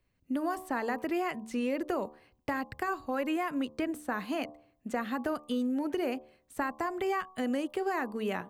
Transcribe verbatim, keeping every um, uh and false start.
ᱱᱚᱣᱟ ᱥᱟᱞᱟᱫ ᱨᱮᱭᱟᱜ ᱡᱤᱭᱟᱹᱲ ᱫᱚ ᱴᱟᱴᱠᱟ ᱦᱚᱭ ᱨᱮᱭᱟᱜ ᱢᱤᱫᱴᱟᱝ ᱥᱟᱸᱦᱮᱫ ᱡᱟᱦᱟᱸ ᱫᱚ ᱤᱧ ᱢᱩᱫᱽᱨᱮ ᱥᱟᱛᱟᱢ ᱨᱮᱭᱟᱜ ᱟᱹᱱᱟᱹᱭᱠᱟᱹᱣᱮ ᱟᱹᱜᱩᱭᱟ ᱾